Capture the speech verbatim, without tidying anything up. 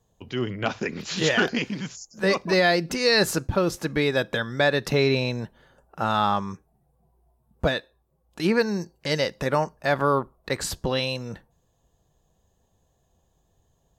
doing nothing. Yeah. the, the idea is supposed to be that they're meditating, um, but even in it, they don't ever explain